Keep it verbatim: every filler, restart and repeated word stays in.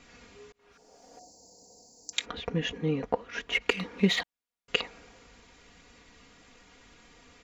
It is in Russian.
Смешные кошечки и собаки.